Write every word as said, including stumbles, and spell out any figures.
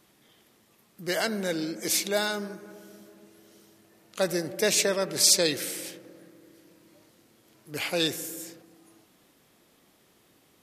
بأن الإسلام قد انتشر بالسيف، بحيث